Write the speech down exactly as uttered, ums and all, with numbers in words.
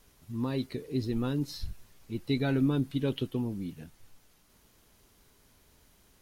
Mike Hesemans est également pilote automobile.